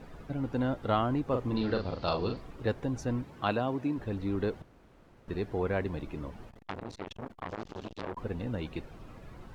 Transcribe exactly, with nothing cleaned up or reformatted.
ഉദാഹരണത്തിന് റാണി പത്മിനിയുടെ ഭർത്താവ് രത്തൻ സെൻ അലാവുദ്ദീൻ ഖൽജിയുടെ എതിരെ പോരാടി മരിക്കുന്നു. അതിനുശേഷം അവൾ ഒരു ജൗഹറിനെ നയിക്കുന്നു.